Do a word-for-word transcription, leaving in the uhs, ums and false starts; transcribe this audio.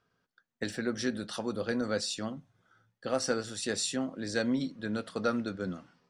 Elle fait l'objet de travaux de rénovation grâce à l'association Les Amis de Notre-Dame de Benon.